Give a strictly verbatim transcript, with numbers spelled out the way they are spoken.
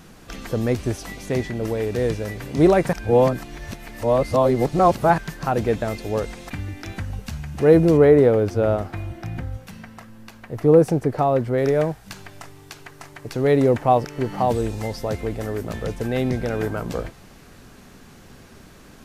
to make this station the way it is. And we like to, well, well, so you will know how to get down to work. Brave New Radio is, uh, if you listen to college radio, it's a radio you're, pro you're probably most likely going to remember. It's a name you're going to remember.